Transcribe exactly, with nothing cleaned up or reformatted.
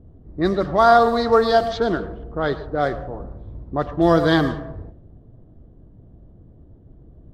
in that while we were yet sinners, Christ died for us. Much more then,